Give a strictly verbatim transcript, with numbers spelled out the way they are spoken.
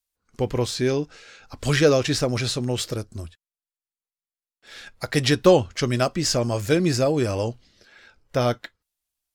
poprosil a požiadal, či sa môže so mnou stretnúť. A keďže to, čo mi napísal, ma veľmi zaujalo, tak